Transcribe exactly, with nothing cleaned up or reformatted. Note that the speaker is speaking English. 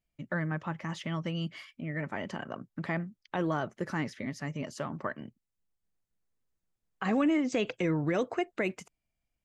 or in my podcast channel thingy, and you're going to find a ton of them. Okay. I love the client experience, and I think it's so important. I wanted to take a real quick break to